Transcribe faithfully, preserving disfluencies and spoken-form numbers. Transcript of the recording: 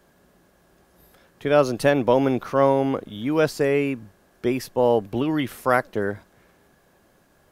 two thousand ten Bowman Chrome U S A Baseball Blue Refractor.